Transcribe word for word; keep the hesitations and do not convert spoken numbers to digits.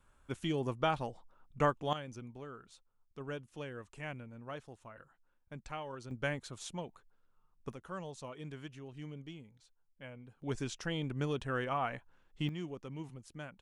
The field of battle, dark lines and blurs, the red flare of cannon and rifle fire, and towers and banks of smoke. But the colonel saw individual human beings, and, with his trained military eye, he knew what the movements meant.